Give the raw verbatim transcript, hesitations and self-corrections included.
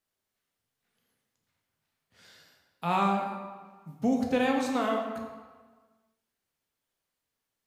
A Bůh, kterého znám,